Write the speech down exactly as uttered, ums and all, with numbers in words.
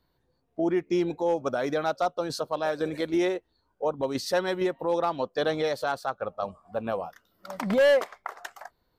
पूरी टीम को बधाई देना चाहता हूँ इस सफल आयोजन के लिए, और भविष्य में भी ये प्रोग्राम होते रहेंगे ऐसा आशा करता हूँ। धन्यवाद। ये